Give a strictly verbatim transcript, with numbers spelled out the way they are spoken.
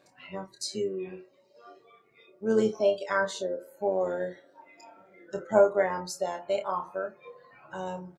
I have to really thank Asher for the programs that they offer. Um,